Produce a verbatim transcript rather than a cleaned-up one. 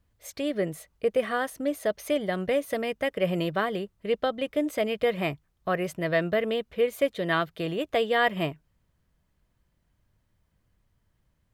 Stevens इतिहास में सबसे लंबे समय तक रहने वाले रिपब्लिकन सीनेटर हैं और इस नवंबर में फिर से चुनाव के लिए तैयार हैं।